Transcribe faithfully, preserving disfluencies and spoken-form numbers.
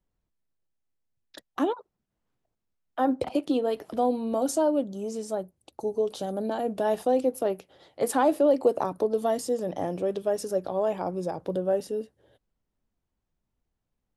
I don't, I'm picky. Like the most I would use is like Google Gemini, but I feel like it's like it's how I feel like with Apple devices and Android devices, like all I have is Apple devices.